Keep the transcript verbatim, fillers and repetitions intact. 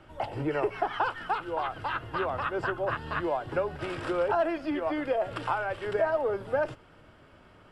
You know, you are you are miserable. You are no-key good. How did you, you do are, that? How did I do that? That was messed